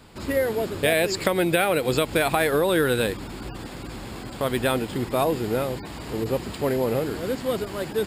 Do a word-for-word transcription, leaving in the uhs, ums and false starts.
Here wasn't yeah, it's coming down. It was up that high earlier today. It's probably down to two thousand now. It was up to twenty-one hundred. Well, this wasn't like this.